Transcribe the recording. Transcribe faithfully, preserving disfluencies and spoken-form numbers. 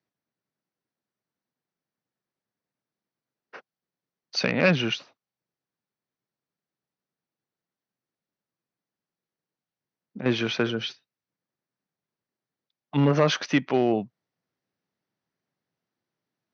Sim, é justo. É justo, é justo. Mas acho que tipo